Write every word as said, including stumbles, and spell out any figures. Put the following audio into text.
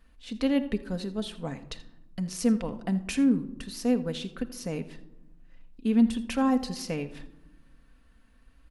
She did it because it was right and simple and true to save where she could save, even to try to save.